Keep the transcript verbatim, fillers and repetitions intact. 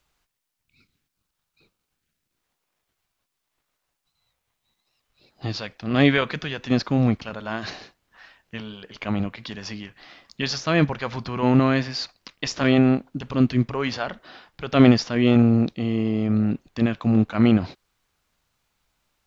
Exacto. No, y veo que tú ya tienes como muy clara la, el, el camino que quieres seguir. Y eso está bien porque a futuro uno a veces está bien de pronto improvisar, pero también está bien em, tener como un camino.